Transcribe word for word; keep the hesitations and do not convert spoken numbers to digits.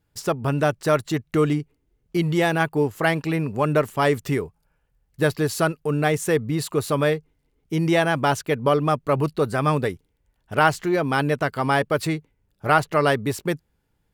सबभन्दा चर्चित टोली इन्डियानाको फ्र्याङ्कलिन वन्डर फाइभ थियो, जसले सन् उन्नाइस सय बिसको समय इन्डियाना बास्केटबलमा प्रभुत्व जमाउँदै राष्ट्रिय मान्यता कमाएपछि राष्ट्रलाई विस्मित